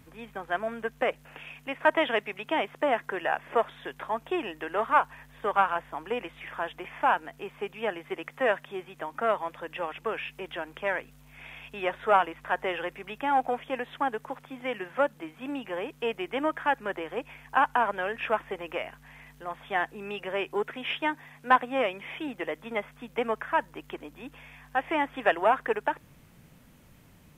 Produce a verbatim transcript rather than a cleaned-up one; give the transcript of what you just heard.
vivent dans un monde de paix. Les stratèges républicains espèrent que la force tranquille de Laura saura rassembler les suffrages des femmes et séduire les électeurs qui hésitent encore entre George Bush et John Kerry. Hier soir, les stratèges républicains ont confié le soin de courtiser le vote des immigrés et des démocrates modérés à Arnold Schwarzenegger. L'ancien immigré autrichien, marié à une fille de la dynastie démocrate des Kennedy, a fait ainsi valoir que le parti